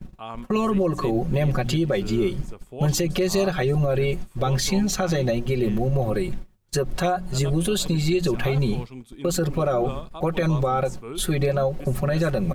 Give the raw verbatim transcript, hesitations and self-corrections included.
फ्ल'र बलखौ नेमखान्थि बायदियै मोनसे गेजेर हायुंआरि बांसिन साजायनाय गेलेमु महरै जोबथा जिगुजौ स्निजि जौथाइनि बोसोरफोराव ग'टेनबार्ग, सुइडेनआव खुंफुंनाय जादोंमोन।